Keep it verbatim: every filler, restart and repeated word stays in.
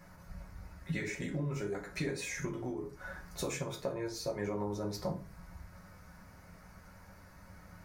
Jeśli umrze jak pies wśród gór, co się stanie z zamierzoną zemstą?